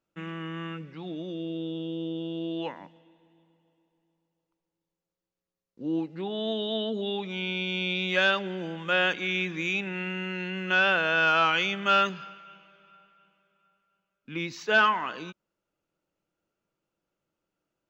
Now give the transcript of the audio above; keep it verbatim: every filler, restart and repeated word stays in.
جوع وجوه يومئذ ناعمة لسعي